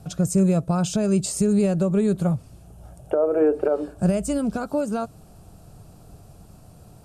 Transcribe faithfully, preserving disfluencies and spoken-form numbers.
Silvija Pašajlić. Silvija, dobro jutro. Dobro jutro. Reci nam kako je zdravstveno